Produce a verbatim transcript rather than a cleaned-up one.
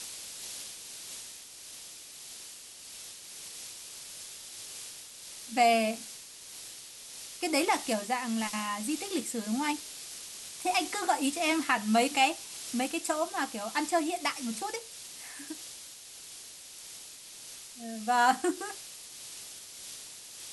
Về cái đấy là kiểu dạng là di tích lịch sử đúng không anh? Thế anh cứ gợi ý cho em hẳn mấy cái mấy cái chỗ mà kiểu ăn chơi hiện đại một chút ấy. Vâng.